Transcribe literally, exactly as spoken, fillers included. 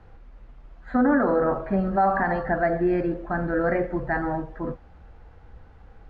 Sono loro che invocano i cavalieri quando lo reputano opportuno.